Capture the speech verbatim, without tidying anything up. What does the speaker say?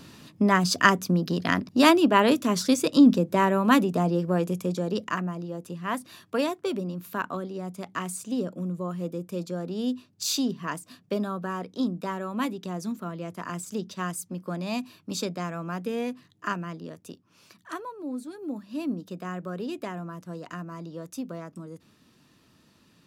نشأت میگیرن. یعنی برای تشخیص این که درآمدی در یک واحد تجاری عملیاتی هست، باید ببینیم فعالیت اصلی اون واحد تجاری چی هست. بنابراین درآمدی که از اون فعالیت اصلی کسب میکنه میشه درآمد عملیاتی. اما موضوع مهمی که درباره درآمدهای عملیاتی باید مورد